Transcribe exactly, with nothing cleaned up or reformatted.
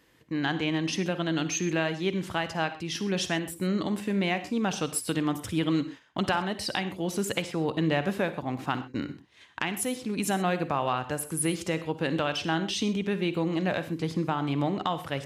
an denen Schülerinnen und Schüler jeden Freitag die Schule schwänzten, um für mehr Klimaschutz zu demonstrieren und damit ein großes Echo in der Bevölkerung fanden. Einzig Luisa Neugebauer, das Gesicht der Gruppe in Deutschland, schien die Bewegung in der öffentlichen Wahrnehmung aufrecht